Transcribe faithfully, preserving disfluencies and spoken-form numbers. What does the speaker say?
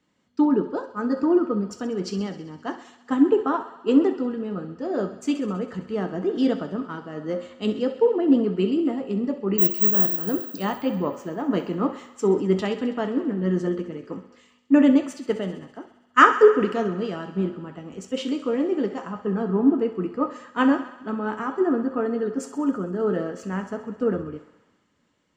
தூள் உப்பு. அந்த தூள் உப்பு மிக்ஸ் பண்ணி வச்சிங்க அப்படின்னாக்கா கண்டிப்பாக எந்த தூளுமே வந்து சீக்கிரமாகவே கட்டியாகாது, ஈரப்பதம் ஆகாது. அண்ட் எப்போவுமே நீங்கள் வெளியில் எந்த பொடி வைக்கிறதா இருந்தாலும் ஏர்டைட் பாக்ஸில் தான் வைக்கணும். ஸோ இதை ட்ரை பண்ணி பாருங்கள், நல்ல ரிசல்ட் கிடைக்கும். என்னோட நெக்ஸ்ட் டிப் என்னன்னாக்கா, ஆப்பிள் பிடிக்காதவங்க யாருமே இருக்க மாட்டாங்க. எஸ்பெஷலி குழந்தைகளுக்கு ஆப்பிள்னால் ரொம்பவே பிடிக்கும். ஆனால் நம்ம ஆப்பிளை வந்து குழந்தைங்களுக்கு ஸ்கூலுக்கு வந்து ஒரு ஸ்நாக்ஸாக கொடுத்து விட முடியும்.